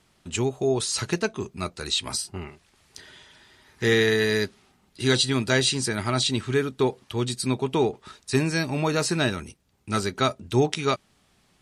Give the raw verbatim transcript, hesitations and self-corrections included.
情報を避けたくなったりします。うん、えー、東日本大震災の話に触れると、当日のことを全然思い出せないのになぜか動機が